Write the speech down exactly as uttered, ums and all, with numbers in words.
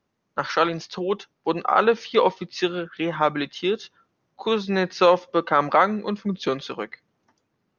Nach Stalins Tod wurden alle vier Offiziere rehabilitiert, Kusnezow bekam Rang und Funktion zurück.